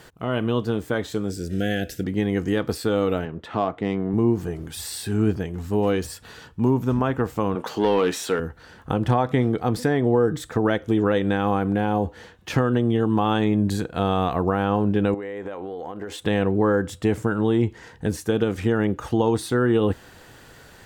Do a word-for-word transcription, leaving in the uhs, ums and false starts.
All right, Militant Affection, this is Matt. At the beginning of the episode, I am talking, moving, soothing voice. Move the microphone closer. I'm talking, I'm saying words correctly right now. I'm now turning your mind uh, around in a way that will understand words differently. Instead of hearing closer, you'll